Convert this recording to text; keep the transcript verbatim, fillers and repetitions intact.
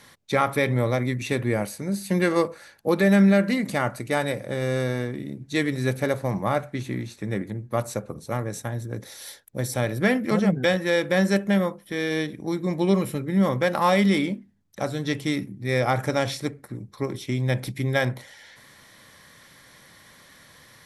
Cevap vermiyorlar gibi bir şey duyarsınız. Şimdi o o dönemler değil ki artık. Yani e, cebinizde telefon var, bir şey işte ne bileyim WhatsApp'ınız var vesaire vesaire. Ben hocam Aynen. ben e, benzetme e, uygun bulur musunuz bilmiyorum ama ben aileyi az önceki e, arkadaşlık pro- şeyinden tipinden